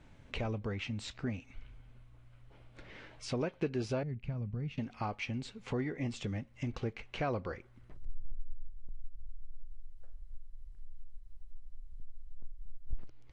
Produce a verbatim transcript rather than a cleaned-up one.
calibration screen. Select the desired calibration options for your instrument and click Calibrate.